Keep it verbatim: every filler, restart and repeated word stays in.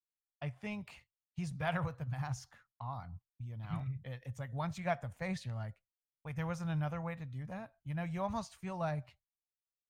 I think he's better with the mask on, you know? Mm-hmm. It, it's like once you got the face, you're like, wait, there wasn't another way to do that? You know, you almost feel like